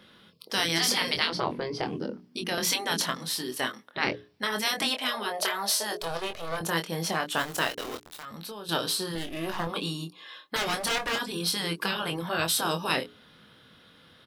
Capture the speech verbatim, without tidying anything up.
对，也是比较少分享的一个新的尝试，这样。对，那今天第一篇文章是独立评论在天下专载的文章，作者是于红怡。那文章标题是高龄化社会